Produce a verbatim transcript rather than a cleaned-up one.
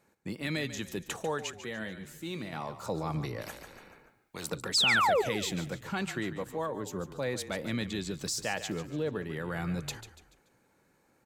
The image of the torch-bearing female Columbia was the personification of the country before it was replaced by images of the Statue of Liberty around the turn.